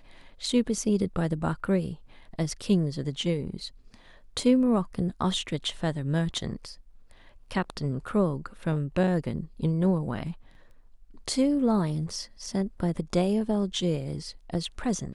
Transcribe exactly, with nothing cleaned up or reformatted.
superseded by the Bakri as kings of the Jews, two Moroccan ostrich feather merchants, Captain Krog from Bergen in Norway, two lions sent by the Dey of Algiers as presents